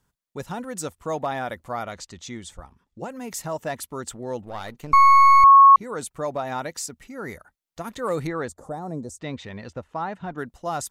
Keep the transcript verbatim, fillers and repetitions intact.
With hundreds of probiotic products to choose from, what makes health experts worldwide consider Ohhira's Probiotics superior? Doctor Ohhira's crowning distinction is the five hundred plus